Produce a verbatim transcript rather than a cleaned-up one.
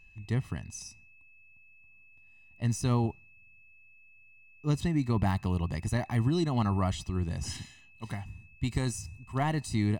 difference. And so let's maybe go back a little bit, because I, I really don't want to rush through this. Okay. Because gratitude,